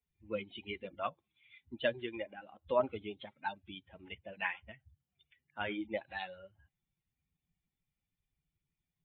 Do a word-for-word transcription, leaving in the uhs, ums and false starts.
vậy chỉ nghĩ tầm đó chẳng dừng nè đã lọ toán của dương chặt đam bị thầm để tờ đài đấy hay nè đã